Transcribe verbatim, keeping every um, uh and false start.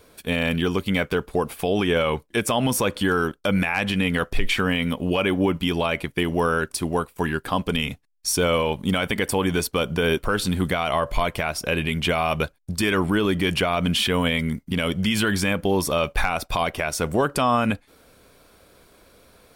and you're looking at their portfolio, it's almost like you're imagining or picturing what it would be like if they were to work for your company. So, you know, I think I told you this, but the person who got our podcast editing job did a really good job in showing, you know, these are examples of past podcasts I've worked on.